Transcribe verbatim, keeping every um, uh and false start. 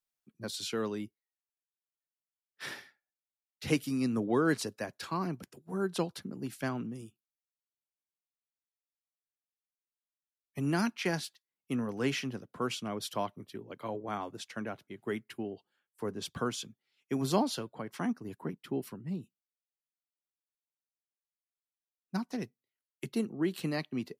necessarily taking in the words at that time, but the words ultimately found me. And not just in relation to the person I was talking to, like, oh, wow, this turned out to be a great tool for this person. It was also, quite frankly, a great tool for me. Not that it, it didn't reconnect me to